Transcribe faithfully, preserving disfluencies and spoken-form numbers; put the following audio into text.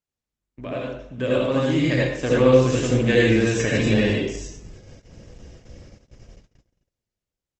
But the apology had several social media users scratching their heads.